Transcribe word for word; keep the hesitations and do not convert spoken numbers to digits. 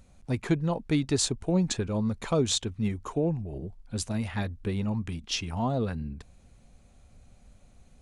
They could not be disappointed on the coast of New Cornwall as they had been on Beechey Island.